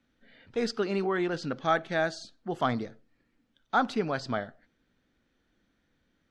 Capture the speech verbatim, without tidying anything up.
Basically, anywhere you listen to podcasts, we'll find you. I'm Tim Westmeyer.